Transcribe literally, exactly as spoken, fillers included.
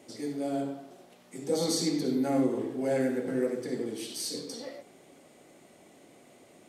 in that it doesn't seem to know where in the periodic table it should sit.